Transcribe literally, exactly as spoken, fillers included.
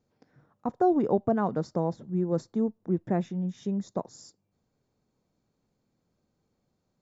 After we opened out the stores we were still replenishing stocks